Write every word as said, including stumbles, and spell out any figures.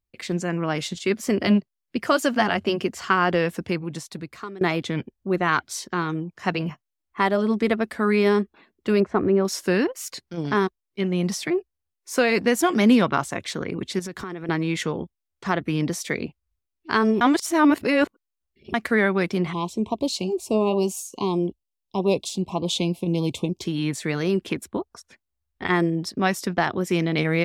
connections and relationships. And, and because of that, I think it's harder for people just to become an agent without um, having had a little bit of a career doing something else first mm. um, in the industry. So there's not many of us actually, which is a kind of an unusual part of the industry. Um, I'm just I'm a, my career I worked in-house in publishing. So I was um, I worked in publishing for nearly twenty years really in kids' books. And most of that was in an area